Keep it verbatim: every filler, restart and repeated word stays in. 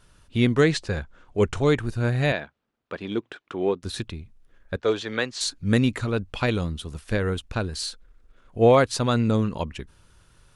He embraced her, or toyed with her hair, but he looked toward the city, at those immense, many-colored pylons of the Pharaoh's palace, or at some unknown object.